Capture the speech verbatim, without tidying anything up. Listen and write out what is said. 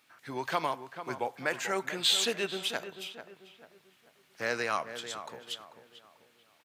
who will come up with what Metro consider themselves. They're the arbiters, of course.